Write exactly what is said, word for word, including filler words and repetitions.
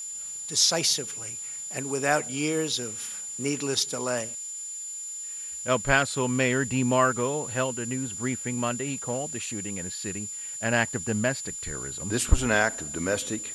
decisively and without years of needless delay. El Paso Mayor DeMargo held a news briefing Monday. He called the shooting in his city an act of domestic terrorism. This was an act of domestic